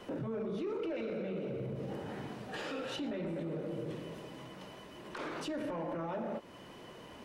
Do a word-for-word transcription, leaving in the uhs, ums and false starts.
whom you gave me. She made me do it. It's your fault, God.